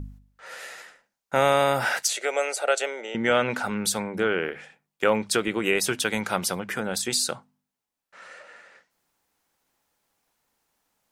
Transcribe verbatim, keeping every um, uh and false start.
아, 지금은 사라진 미묘한 감성들, 영적이고 예술적인 감성을 표현할 수 있어.